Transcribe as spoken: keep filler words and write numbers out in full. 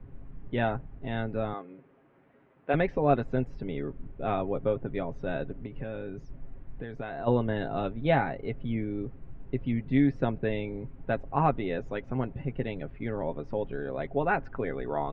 Yeah, and um, that makes a lot of sense to me, uh, what both of y'all said, because there's that element of, yeah, if you if you do something that's obvious, like someone picketing a funeral of a soldier, you're like, well, that's clearly wrong.